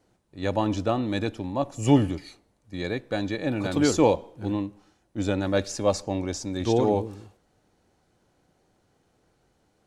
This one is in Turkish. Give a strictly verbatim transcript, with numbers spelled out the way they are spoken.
yabancıdan medet ummak zuldür diyerek bence en önemlisi o. Bunun evet. üzerine belki Sivas Kongresi'nde işte Doğru. o